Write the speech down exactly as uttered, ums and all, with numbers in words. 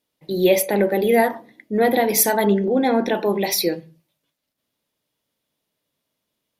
Y esta localidad no atravesaba ninguna otra población.